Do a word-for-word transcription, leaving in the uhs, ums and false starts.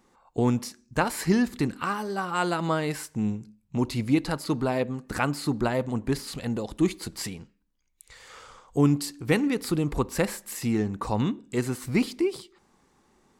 Und das hilft den aller, allermeisten, motivierter zu bleiben, dran zu bleiben und bis zum Ende auch durchzuziehen. Und wenn wir zu den Prozesszielen kommen, ist es wichtig,